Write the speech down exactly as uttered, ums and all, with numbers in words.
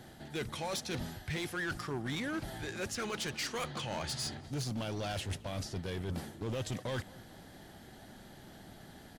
The cost to pay for your career? That's how much a truck costs. This is my last response to David. Well, that's an arc.